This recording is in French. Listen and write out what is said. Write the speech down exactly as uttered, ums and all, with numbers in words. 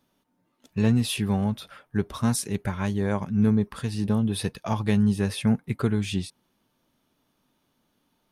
L'année suivante, le prince est par ailleurs nommé président de cette organisation écologiste.